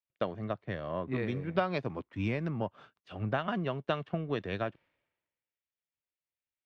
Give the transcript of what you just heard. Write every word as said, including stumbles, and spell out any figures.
다고 생각해요. 그 예. 민주당에서 뭐 뒤에는 뭐 정당한 영장 청구에 대해 가지고